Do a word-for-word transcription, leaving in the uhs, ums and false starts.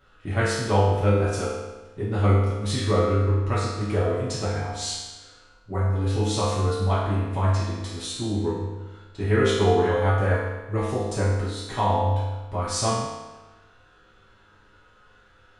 She hastened on with her letter, in the hope that Missus Rowland would presently go into the house, when the little sufferers might be invited into the schoolroom to hear a story or have their ruffled tempers calmed by some